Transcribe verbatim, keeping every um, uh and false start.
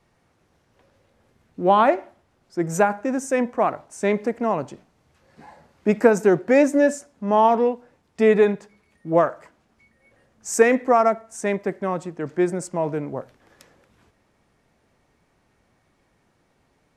Why? It's exactly the same product, same technology. Because their business model didn't work. Same product, same technology, their business model didn't work.